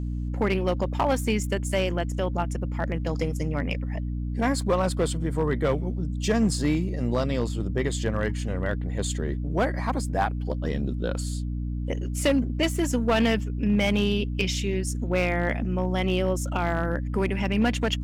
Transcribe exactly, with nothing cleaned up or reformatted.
supporting local policies that say, let's build lots of apartment buildings in your neighborhood. Can I ask one last question before we go? Gen Z and millennials are the biggest generation in American history. Where, how does that play into this? So this is one of many issues where millennials are going to have a much, much